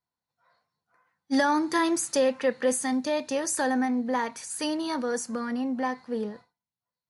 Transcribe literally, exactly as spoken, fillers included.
Longtime State Representative Solomon Blatt, Senior was born in Blackville.